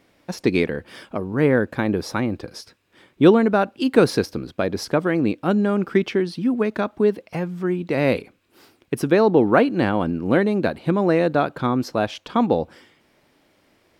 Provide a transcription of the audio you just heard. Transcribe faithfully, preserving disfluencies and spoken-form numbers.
investigator, a rare kind of scientist. You'll learn about ecosystems by discovering the unknown creatures you wake up with every day. It's available right now on learning dot himalaya dot com slash tumble.